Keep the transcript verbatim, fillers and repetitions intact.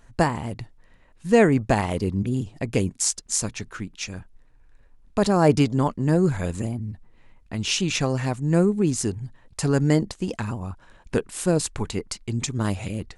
Bad, very bad in me against such a creature. But I did not know her then, and she shall have no reason to lament the hour that first put it into my head.